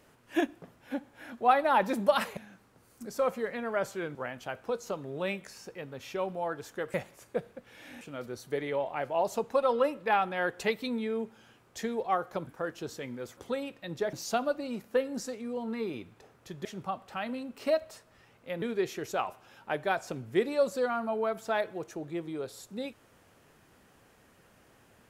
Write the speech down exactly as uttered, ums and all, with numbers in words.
Why not? Just buy it. So if you're interested in wrench, I put some links in the show more description of this video. I've also put a link down there taking you to our purchasing this complete injection. Some of the things that you will need to do pump timing kit and do this yourself. I've got some videos there on my website which will give you a sneak